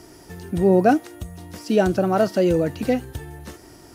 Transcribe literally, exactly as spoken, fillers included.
वो होगा C answer हमारा सही होगा। ठीक है,